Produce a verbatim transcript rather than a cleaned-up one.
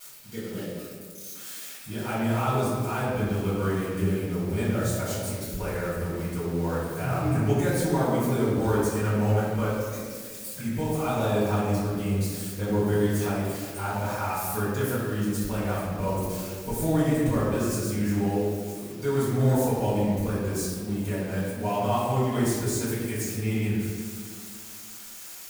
get ready. Yeah, I mean, I was, I've been deliberating giving the Wind our Special Teams Player of the Week award. Um, and we'll get to our weekly awards in a moment, but you both highlighted how these were games that were very tight at the half for different reasons, playing out in both. Before we get into our business as usual, there was more football being played this weekend that, while not O U A specific, it's Canadian.